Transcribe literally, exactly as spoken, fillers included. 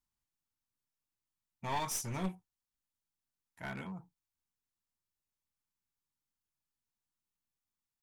Nossa, não? Caramba.